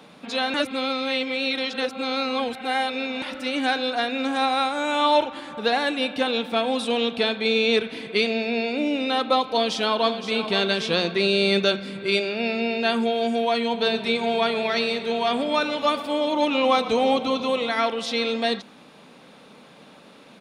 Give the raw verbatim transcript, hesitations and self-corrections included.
جنة لميرج دسن تحتها الأنهار ذلك الفوز الكبير إن بطش ربك لشديد إنه هو يبدئ ويعيد وهو الغفور الودود ذو العرش المجيد